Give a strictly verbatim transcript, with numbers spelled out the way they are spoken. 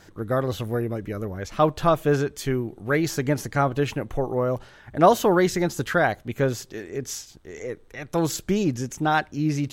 regardless of where you might be otherwise. How tough is it to race against the competition at Port Royal and also race against the track? Because it's it, at those speeds, it's not easy